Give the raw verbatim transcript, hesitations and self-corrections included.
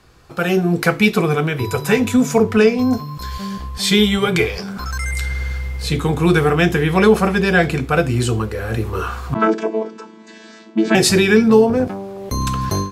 Prendo un capitolo della mia vita. Thank you for playing. See you again. Si conclude veramente. Vi volevo far vedere anche il paradiso magari, ma un'altra volta. Bisogna inserire il nome.